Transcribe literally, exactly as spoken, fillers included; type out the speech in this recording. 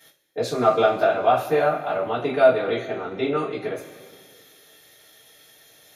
Es una planta herbácea aromática de origen andino y crece